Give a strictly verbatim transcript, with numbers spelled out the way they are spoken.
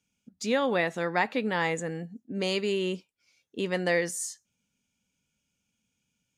deal with or recognize, and maybe even there's